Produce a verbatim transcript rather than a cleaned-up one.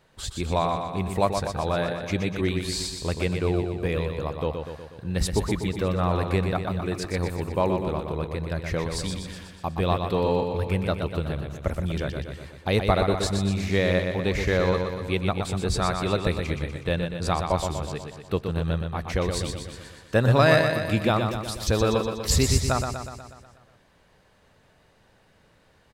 stihla inflace, ale Jimmy Greaves legendou byl. Byla to nezpochybnitelná legenda anglického fotbalu, byla to legenda Chelsea a byla to legenda Tottenhamu v první řadě. A je paradoxní, že odešel v osmdesáti jedna letech Jimmy, den zápasu mezi Tottenhamem a Chelsea. Tenhle gigant vstřelil tři sta